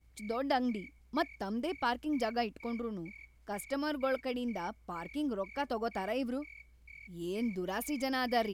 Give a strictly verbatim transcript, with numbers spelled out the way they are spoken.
ಇಷ್ಟ್ ದೊಡ್ಡ್ ಅಂಗ್ಡಿ ಮತ್ ತಮ್ದೇ ಪಾರ್ಕಿಂಗ್ ಜಾಗಾ ಇಟ್ಕೊಂಡ್ರುನೂ ಕಸ್ಟಮರ್‌ಗೊಳ್ ಕಡಿಂದ ಪಾರ್ಕಿಂಗ್ ರೊಕ್ಕಾ ತೊಗೋತಾರ ಇವ್ರು? ಏನ್ ದುರಾಸಿ ಜನ ಅದಾರ್ರೀ!